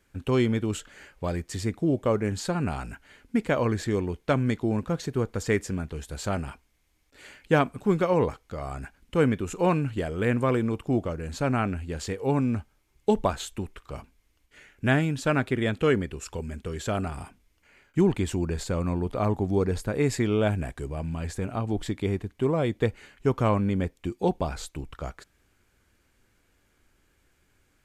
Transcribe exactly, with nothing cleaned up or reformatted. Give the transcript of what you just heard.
Toimitus valitsisi kuukauden sanan, mikä olisi ollut tammikuun kaksituhattaseitsemäntoista sana. Ja kuinka ollakaan, toimitus on jälleen valinnut kuukauden sanan ja se on opastutka. Näin sanakirjan toimitus kommentoi sanaa. Julkisuudessa on ollut alkuvuodesta esillä näkövammaisten avuksi kehitetty laite, joka on nimetty opastutkaksi.